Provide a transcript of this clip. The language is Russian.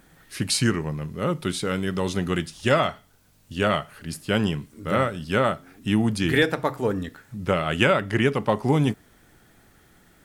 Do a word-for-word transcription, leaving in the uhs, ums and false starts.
фиксированным, да, то есть они должны говорить «я», «я христианин», да, да «я иудей». Грета-поклонник. Да, а я Грета-поклонник.